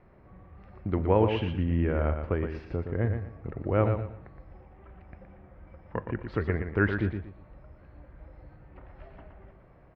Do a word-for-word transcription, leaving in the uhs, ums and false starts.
The well should be uh, placed, okay? Got a well. Before people start getting thirsty.